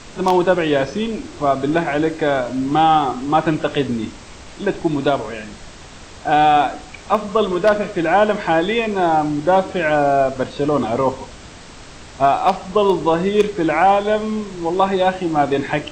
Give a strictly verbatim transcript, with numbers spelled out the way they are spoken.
ما متابع ياسين فبالله عليك ما ما تنتقدني الا تكون متابعه يعني. افضل مدافع في العالم حاليا مدافع برشلونه اروخو. افضل ظهير في العالم والله يا اخي ما بينحكي.